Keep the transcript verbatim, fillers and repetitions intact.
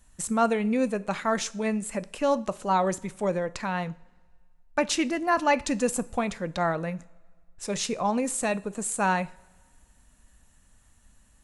His mother knew that the harsh winds had killed the flowers before their time, but she did not like to disappoint her darling, so she only said with a sigh,